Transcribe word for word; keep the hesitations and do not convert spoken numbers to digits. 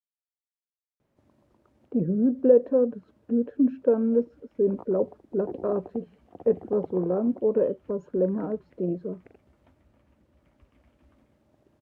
Die Hüllblätter des Blütenstandes sind laubblattartig, etwa so lang oder etwas länger als dieser.